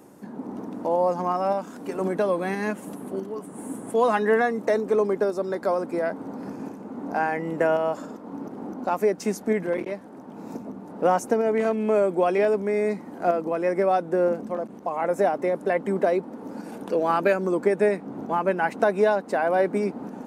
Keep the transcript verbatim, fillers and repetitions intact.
और हमारा किलोमीटर हो गए हैं four four hundred and ten kilometres हमने कवर किया है एंड uh, काफ़ी अच्छी स्पीड रही है। रास्ते में अभी हम ग्वालियर में uh, ग्वालियर के बाद थोड़ा पहाड़ से आते हैं प्लेट्यू टाइप, तो वहाँ पे हम रुके थे, वहाँ पे नाश्ता किया, चाय वाय पी